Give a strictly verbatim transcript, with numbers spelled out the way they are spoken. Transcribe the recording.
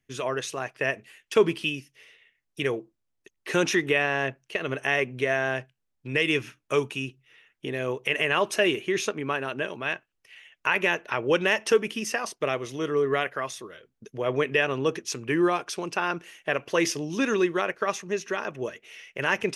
There's artists like that. Toby Keith, you know, country guy, kind of an ag guy, native Okie, you know, and, and I'll tell you, here's something you might not know, Matt. I got, I wasn't at Toby Keith's house, but I was literally right across the road. Well, I went down and looked at some dew rocks one time at a place literally right across from his driveway. And I can